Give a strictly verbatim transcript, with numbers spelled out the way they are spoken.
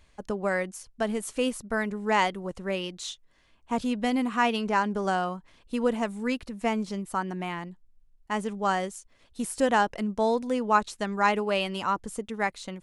at the words, but his face burned red with rage. Had he been in hiding down below, he would have wreaked vengeance on the man. As it was, he stood up and boldly watched them ride away in the opposite direction